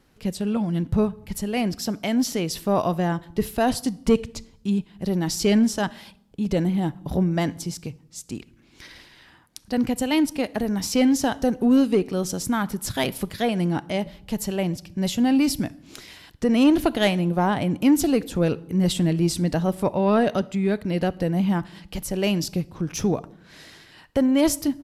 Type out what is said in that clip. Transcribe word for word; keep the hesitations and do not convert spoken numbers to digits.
Katalonien på katalansk, som anses for at være det første digt i Renascença i denne her romantiske stil. Den katalanske Renascença, den udviklede sig snart til tre forgreninger af katalansk nationalisme. Den ene forgrening var en intellektuel nationalisme, der havde for øje at dyrke netop denne her katalanske kultur. Den næste